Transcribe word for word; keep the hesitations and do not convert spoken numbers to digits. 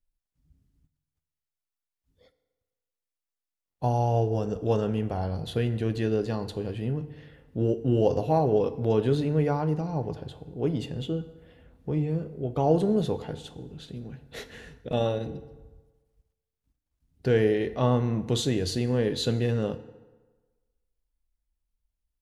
哦，我能我能明白了，所以你就接着这样抽下去。因为我我的话，我我就是因为压力大我才抽的。我以前是，我以前我高中的时候开始抽的，是因为，嗯，对，嗯，不是，也是因为身边的